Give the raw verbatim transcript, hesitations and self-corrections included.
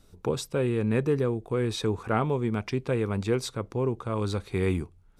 Postaje nedjelja u kojoj se u hramovima čita evanđelska poruka o Zaheju.